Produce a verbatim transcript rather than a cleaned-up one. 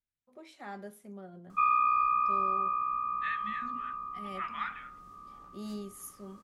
Puxada a semana. Tô. É mesmo, é? No É, tô- trabalho? isso.